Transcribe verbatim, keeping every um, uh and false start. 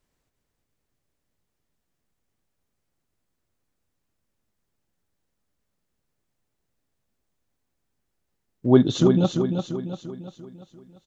والاسلوب نفسه.